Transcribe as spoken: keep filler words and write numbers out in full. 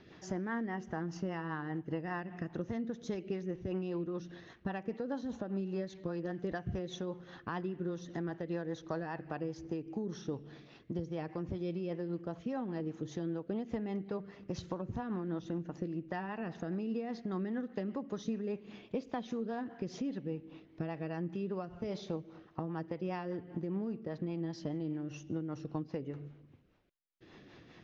semana estánse a entregar catrocentos cheques de cen euros para que todas as familias poidan ter acceso a libros e material escolar para este curso. Desde a Concellería de Educación e Difusión do Coñecemento esforzámonos en facilitar ás familias no menor tempo posible esta axuda que sirve para garantir o acceso ao material de moitas nenas e nenos do noso concello.